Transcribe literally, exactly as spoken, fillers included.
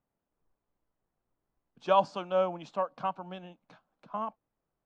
But you also know when you start complimenting, comp